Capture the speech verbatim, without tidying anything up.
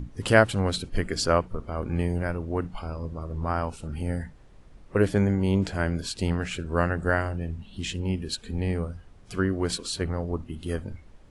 The captain was to pick us up about noon at a woodpile about a mile from here, but if in the meantime the steamer should run aground and he should need his canoe, a three-whistle signal would be given.